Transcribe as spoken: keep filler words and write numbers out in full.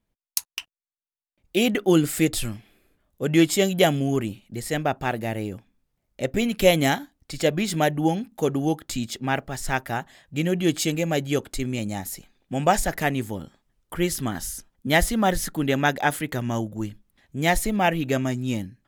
Eid ul-Fitr, odiechieng jamhuri, Desemba apar gariyo. E piny Kenya, tich abich maduong' kod wuok tich mar Pasaka gin odiechienge ma ji ok timie nyasi. Mombasa Carnival, Christmas, nyasi mar sikunde mag Afrika ma Ugwe, nyasi mar higa manyien,